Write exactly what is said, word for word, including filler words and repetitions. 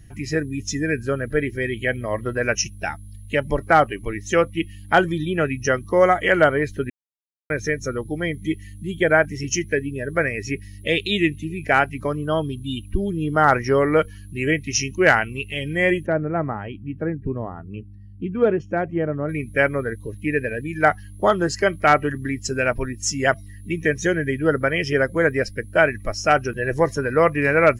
i servizi delle zone periferiche a nord della città, che ha portato i poliziotti al villino di Giancola e all'arresto di senza documenti dichiaratisi cittadini albanesi e identificati con i nomi di Tuni Marjol di venticinque anni e Neritan Lamai di trentuno anni. I due arrestati erano all'interno del cortile della villa quando è scattato il blitz della polizia. L'intenzione dei due albanesi era quella di aspettare il passaggio delle forze dell'ordine dalla